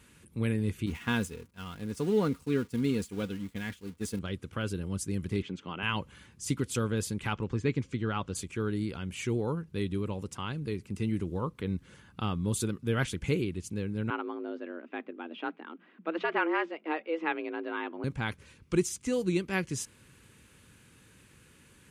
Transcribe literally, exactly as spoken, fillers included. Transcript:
when and if he has it. Uh, and it's a little unclear to me as to whether you can actually disinvite the president once the invitation's gone out. Secret Service and Capitol Police, they can figure out the security, I'm sure. They do it all the time. They continue to work, and um, most of them, they're actually paid. It's They're, they're not among those that are affected by the shutdown. But the shutdown has is having an undeniable impact. But it's still, the impact is